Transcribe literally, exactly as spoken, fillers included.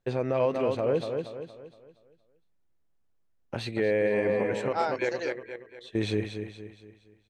les han dado otro, ¿sabes? Así que por eso... Ah, ¿en serio? Sí, sí, sí, sí, sí.